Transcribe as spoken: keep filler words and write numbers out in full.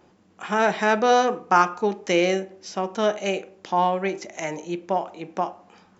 Herbal Bak Ku Teh Salted Egg Pork Ribs and Epok Epok